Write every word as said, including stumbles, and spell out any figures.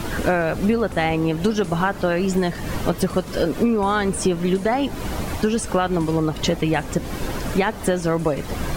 е, бюлетенів, дуже багато різних оцих от нюансів. Людей дуже складно було навчити, як це, як це зробити.